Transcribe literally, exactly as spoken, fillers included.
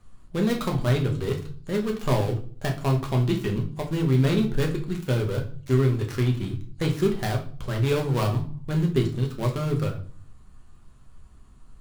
When they complained of this, they were told that on condition of their remaining perfectly sober during the treaty, they should have plenty of rum when the business was over.